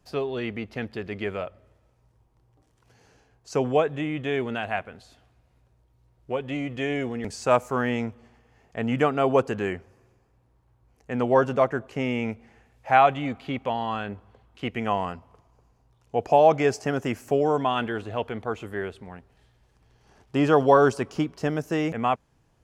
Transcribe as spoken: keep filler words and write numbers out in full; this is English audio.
absolutely be tempted to give up. So what do you do when that happens? What do you do when you're suffering and you don't know what to do? In the words of Doctor King, how do you keep on keeping on? Well, Paul gives Timothy four reminders to help him persevere this morning. These are words to keep Timothy in my